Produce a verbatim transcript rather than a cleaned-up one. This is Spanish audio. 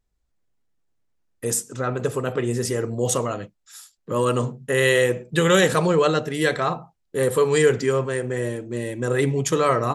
Es, realmente fue una experiencia así hermosa para mí. Pero bueno, eh, yo creo que dejamos igual la trivia acá. Eh, fue muy divertido, me, me, me, me reí mucho, la verdad.